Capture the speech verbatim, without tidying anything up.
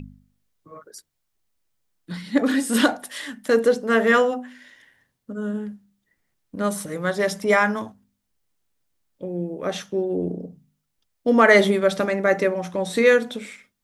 Pois. Exato, tantas na relva. eh, Não sei, mas este ano o- acho que o, o Marés Vivas também vai ter bons concertos.